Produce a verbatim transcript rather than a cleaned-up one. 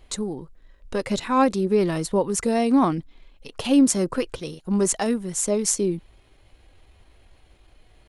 tall, but could hardly realise what was going on. It came so quickly and was over so soon.